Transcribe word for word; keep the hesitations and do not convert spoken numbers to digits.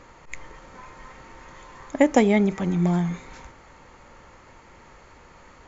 это я не понимаю